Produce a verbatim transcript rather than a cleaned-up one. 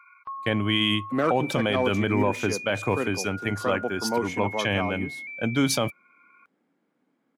Can we American automate the middle office, back office, and things like this through blockchain and, and do something